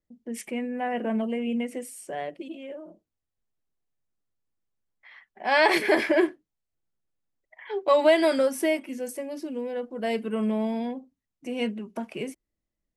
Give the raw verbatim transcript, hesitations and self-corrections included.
Es que la verdad no le vi necesario. Ah, o bueno, no sé, quizás tengo su número por ahí, pero no. Dije, ¿para qué?